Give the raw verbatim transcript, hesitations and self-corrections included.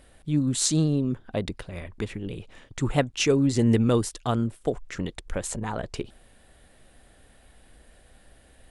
You seem, I declared bitterly, to have chosen the most unfortunate personality.